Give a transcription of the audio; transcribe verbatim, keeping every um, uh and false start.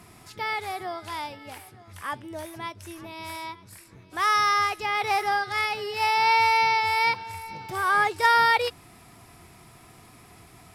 Mager l'oreille, Abnol Matinet. Mager l'oreille, Tajdari.